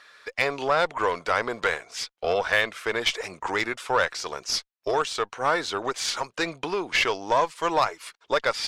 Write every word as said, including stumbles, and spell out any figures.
And lab-grown diamond bands, all hand-finished and graded for excellence. Or surprise her with something blue she'll love for life, like a